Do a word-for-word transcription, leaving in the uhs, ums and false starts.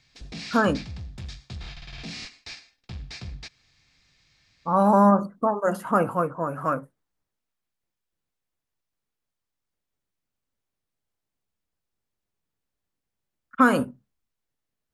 はい。ああ、歯間ブラシ。はい、はい、はい、はい。はい。